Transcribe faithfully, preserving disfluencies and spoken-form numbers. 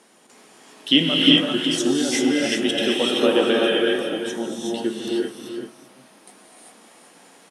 Genmanipuliertes Soja spielt eine wichtige Rolle bei der Welternährungsproduktion und Tierproduktion.